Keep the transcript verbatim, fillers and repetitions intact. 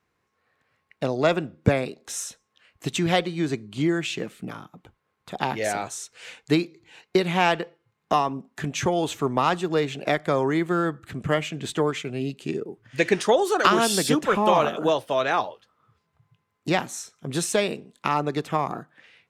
and eleven banks that you had to use a gear shift knob to access. Yeah. They it had um, controls for modulation, echo, reverb, compression, distortion, and E Q. The controls on it were on super thought, well thought out. Yes, I'm just saying, on the guitar.